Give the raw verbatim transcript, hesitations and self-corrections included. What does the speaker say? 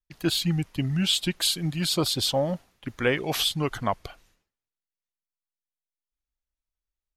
erreichte sie mit den Mystics in dieser Saison die Play-Offs nur knapp.